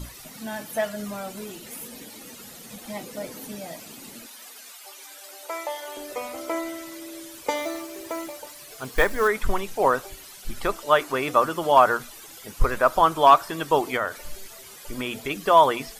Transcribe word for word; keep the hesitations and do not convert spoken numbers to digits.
Not seven more weeks. You can't quite see it. On February twenty-fourth, he took Lightwave out of the water and put it up on blocks in the boatyard. He made big dollies